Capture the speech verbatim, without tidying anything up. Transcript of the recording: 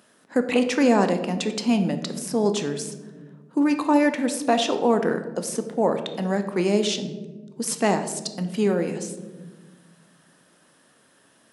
her patriotic entertainment of soldiers who required her special order of support and recreation was fast and furious.